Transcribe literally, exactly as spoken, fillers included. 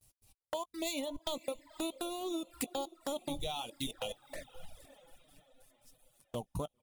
Pour me another blue cup. You got it. You got it. So crack.